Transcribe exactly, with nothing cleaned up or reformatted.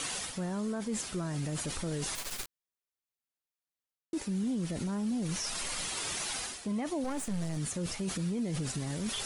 Well, love is blind, I suppose. To me that mine is. There never was a man so taken in at his marriage.